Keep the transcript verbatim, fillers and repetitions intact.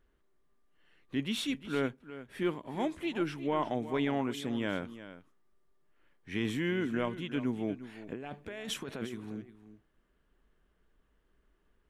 Les disciples furent remplis de joie en voyant le Seigneur. Jésus leur dit de nouveau, « La paix soit avec vous. »